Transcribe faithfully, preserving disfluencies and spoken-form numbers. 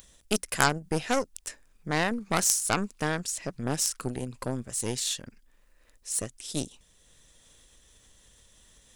It can't be helped. Man must sometimes have masculine conversation, said he.